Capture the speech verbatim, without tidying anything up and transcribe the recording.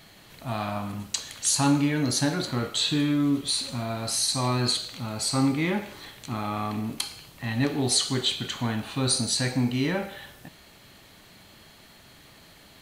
um, sun gear in the center. It's got a two uh, size uh, sun gear, um, and it will switch between first and second gear.